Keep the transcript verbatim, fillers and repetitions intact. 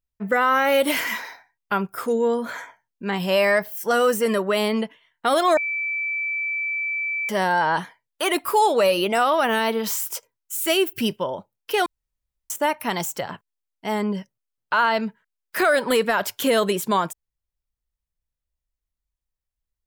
Ride. I'm cool. My hair flows in the wind. I'm a little uh, in a cool way, you know, and I just save people, kill that kind of stuff. And I'm currently about to kill these monsters.